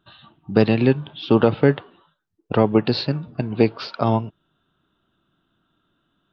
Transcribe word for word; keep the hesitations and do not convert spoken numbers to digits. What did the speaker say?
Benylin, Sudafed, Robitussin and Vicks among